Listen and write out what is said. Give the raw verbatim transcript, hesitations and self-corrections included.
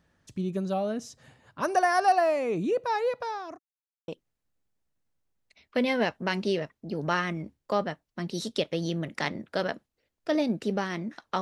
Speedy Gonzalez. Ándale, ándale. Yipa, yipa. เพราะเนี่ยแบบบางทีแบบอยู่บ้านก็แบบบางทีขี้เกียจไปยิมเหมือนกันก็แบบก็เล่นที่บ้านเอา